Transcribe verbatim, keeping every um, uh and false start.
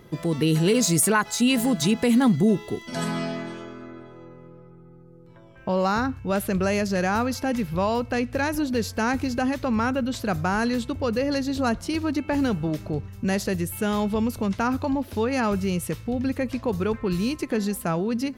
O Poder Legislativo de Pernambuco. Olá, o Assembleia Geral está de volta e traz os destaques da retomada dos trabalhos do Poder Legislativo de Pernambuco. Nesta edição, vamos contar como foi a audiência pública que cobrou políticas de saúde